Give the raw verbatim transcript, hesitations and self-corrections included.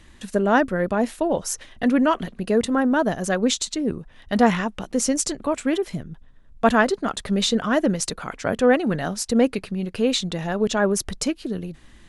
of the library by force, and would not let me go to my mother as I wished to do, and I have but this instant got rid of him. But I did not commission either Mister Cartwright or anyone else to make a communication to her which I was particularly